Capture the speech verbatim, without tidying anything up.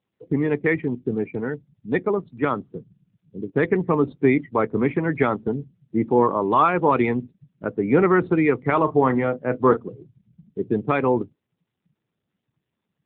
Communications Commissioner Nicholas Johnson, and is taken from a speech by Commissioner Johnson before a live audience at the University of California at Berkeley. It's entitled